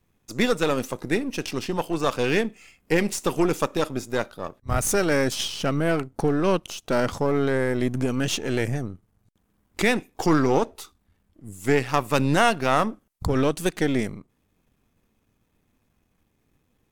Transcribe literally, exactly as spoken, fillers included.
תסביר את זה למפקדים, שאת שלושים אחוז האחרים הם יצטרכו לפתח בשדה הקרב. מעשה לשמר קולות שאתה יכול להתגמש אליהם. כן, קולות, והבנה גם. קולות וכלים.